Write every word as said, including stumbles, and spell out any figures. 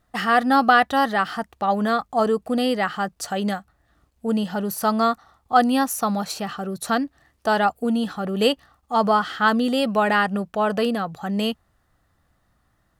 हार्नबाट राहत पाउन अरू कुनै राहत छैन, उनीहरूसँग अन्य समस्याहरू छन् तर उनीहरूले अब हामीले बढार्नु पर्दैन भन्ने